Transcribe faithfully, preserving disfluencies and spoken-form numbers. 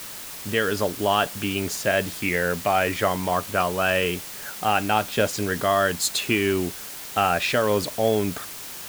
there is a lot being said here by Jean-Marc Vallée, uh, not just in regards to uh, Cheryl's own